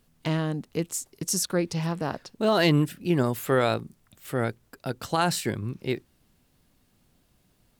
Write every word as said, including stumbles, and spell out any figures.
And it's it's just great to have that. Well, and, you know, for a for a, a classroom, it,